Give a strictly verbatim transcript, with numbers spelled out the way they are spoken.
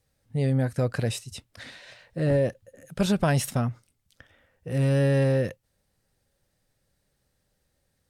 Nie wiem, jak to określić. Proszę Państwa,